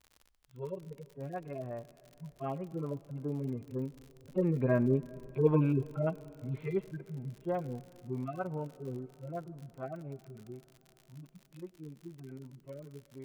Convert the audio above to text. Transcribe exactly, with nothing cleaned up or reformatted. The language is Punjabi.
ਜ਼ੋਰ ਦੇ ਕੇ ਕਿਹਾ ਗਿਆ ਹੈ ਕਿ ਪਾਣੀ ਗੁਣਵੱਤਾ ਦੀ ਮੋਨੀਟਰਿੰਗ ਅਤੇ ਨਿਗਰਾਨੀ ਕੇਵਲ ਲੋਕਾਂ ਵਿਸ਼ੇਸ਼ ਕਰਕੇ ਬੱਚਿਆਂ ਨੂੰ ਬਿਮਾਰ ਹੋਣ ਤੋਂ ਹੀ ਉਹਨਾਂ ਦੀ ਬਚਾਅ ਨਹੀਂ ਕਰਦੀ ਬਲਕਿ ਕਈ ਕੀਮਤੀ ਜਾਨਾਂ ਬਚਾਉਣ ਵਿੱਚ ਵੀ